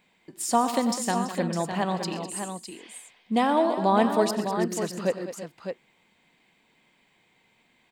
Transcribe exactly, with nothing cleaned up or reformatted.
softened some criminal penalties. Now, law enforcement groups have put